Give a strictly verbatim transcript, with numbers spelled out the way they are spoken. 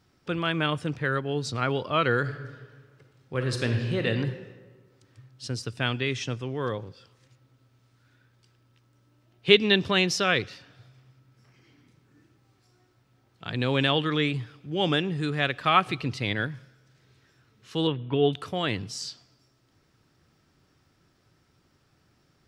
Open my mouth in parables, and I will utter what has been hidden since the foundation of the world. Hidden in plain sight. I know an elderly woman who had a coffee container full of gold coins.